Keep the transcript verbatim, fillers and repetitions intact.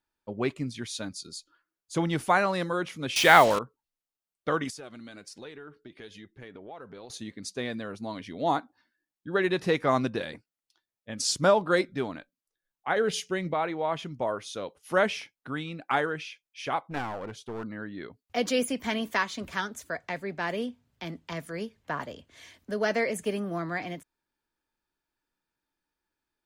awakens your senses. So when you finally emerge from the shower thirty-seven minutes later, because you pay the water bill so you can stay in there as long as you want, you're ready to take on the day and smell great doing it. Irish Spring Body Wash and Bar Soap. Fresh, green, Irish. Shop now at a store near you. At JCPenney, fashion counts for everybody and everybody. The weather is getting warmer and it's